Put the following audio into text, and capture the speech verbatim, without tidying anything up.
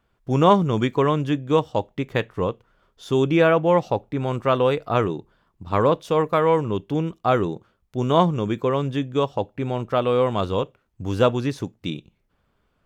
পুনঃ নৱীকৰণযোগ্য শক্তি ক্ষেত্ৰত ছৌদি আৰৱৰ শক্তি মন্ত্ৰালয় আৰু ভাৰত চৰকাৰৰ নতুন আৰু পুনঃ নৱীকৰণযোগ্য শক্তি মন্ত্ৰালয়ৰ মাজত বুজাবুজি চুক্তি